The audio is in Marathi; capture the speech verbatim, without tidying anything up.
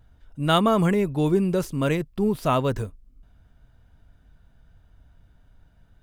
नामा म्हणे गोविंद स्मरे तूं सावध।